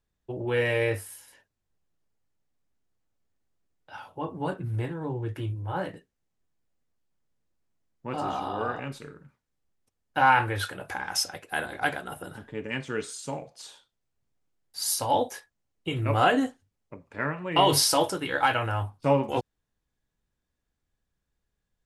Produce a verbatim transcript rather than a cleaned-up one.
with what what mineral would be mud? What is your Uh, answer? I'm just gonna pass. I, I I got nothing. Okay, the answer is salt. Salt in Nope. mud? Oh, Apparently, salt of the earth. I don't know. so Well,